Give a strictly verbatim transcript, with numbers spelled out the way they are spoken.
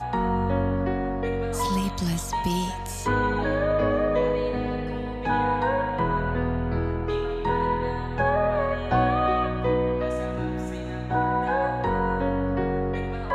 Sleepless Beats.